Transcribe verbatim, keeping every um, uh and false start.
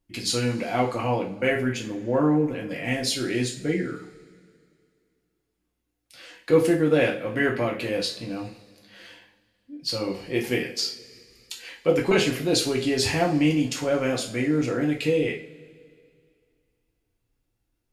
Consumed alcoholic beverage in the world, and the answer is beer. Go figure that. A beer podcast, you know. So it fits. But the question for this week is, how many twelve ounce beers are in a keg?